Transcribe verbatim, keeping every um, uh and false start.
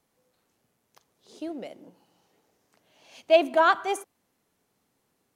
human. They've got this